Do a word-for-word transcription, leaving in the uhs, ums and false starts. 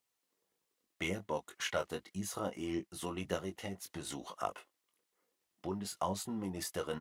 Baerbock stattet Israel Solidaritätsbesuch ab. Bundesaußenministerin